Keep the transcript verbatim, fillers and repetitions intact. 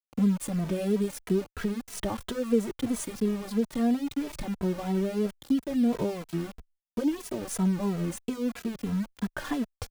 Once in a day this good priest, after a visit to the city, was returning to his temple by way of Keeper-no-Ordu, when he saw some boys ill-treating a kite